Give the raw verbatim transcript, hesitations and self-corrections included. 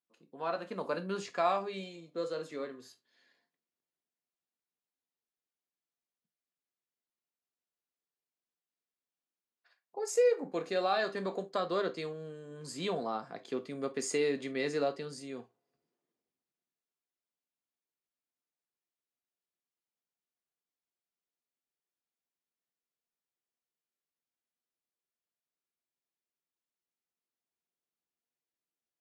Uma hora daqui não, quarenta minutos de carro e duas horas de ônibus. Consigo, porque lá eu tenho meu computador, eu tenho um Xeon lá. Aqui eu tenho meu P C de mesa e lá eu tenho um Xeon.